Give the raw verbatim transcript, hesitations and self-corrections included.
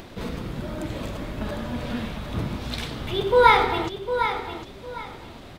People have been, people have been